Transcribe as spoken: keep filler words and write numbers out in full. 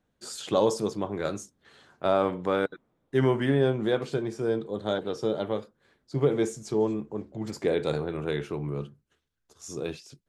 das Schlauste, was du machen kannst. Äh, weil Immobilien wertbeständig sind und halt, dass halt einfach super Investitionen und gutes Geld da hin und her geschoben wird. Das ist echt